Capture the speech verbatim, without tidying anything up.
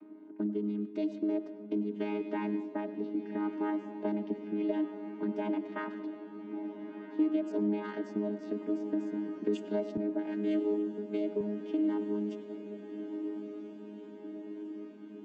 Und sie nimmt dich mit in die Welt deines weiblichen Körpers, deiner Gefühle und deiner Kraft. Hier geht es um mehr als nur Zykluswissen. Wir sprechen über Ernährung, Bewegung, Kinderwunsch,